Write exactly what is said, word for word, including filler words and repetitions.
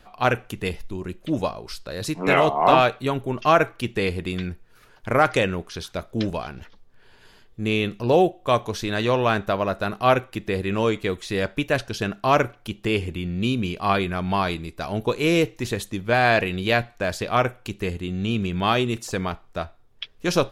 arkkitehtuurikuvausta, ja sitten Jaa. ottaa jonkun arkkitehdin rakennuksesta kuvan, niin loukkaako siinä jollain tavalla tämän arkkitehdin oikeuksia, ja pitäisikö sen arkkitehdin nimi aina mainita? Onko eettisesti väärin jättää se arkkitehdin nimi mainitsematta, jos ottaa